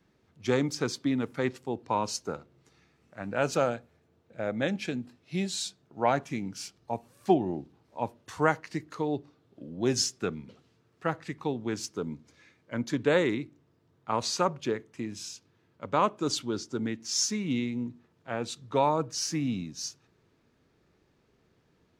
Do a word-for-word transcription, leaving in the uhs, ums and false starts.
James has been a faithful pastor. And as I uh, mentioned, his writings are full of practical wisdom. Practical wisdom. And today, our subject is about this wisdom. It's seeing as God sees.